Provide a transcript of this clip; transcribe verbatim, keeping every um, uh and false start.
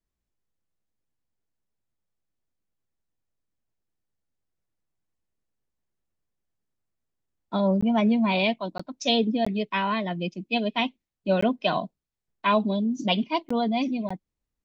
ờ nhưng mà như mày ấy còn có cấp trên, chứ như tao á làm việc trực tiếp với khách, nhiều lúc kiểu tao muốn đánh khách luôn đấy, nhưng mà